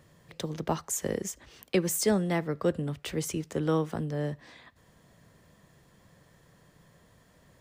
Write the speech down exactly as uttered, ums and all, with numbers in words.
ticked all the boxes, it was still never good enough to receive the love and the